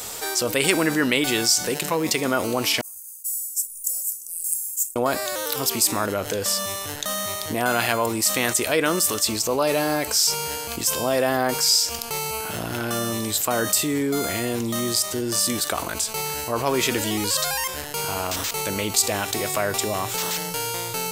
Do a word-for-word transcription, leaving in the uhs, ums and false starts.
So if they hit one of your mages, they could probably take them out in one shot. So definitely, you know what? Let's be smart about this. Now that I have all these fancy items, let's use the light axe, use the light axe, um, use fire two, and use the Zeus gauntlet. Or I probably should have used uh, the mage staff to get fire two off.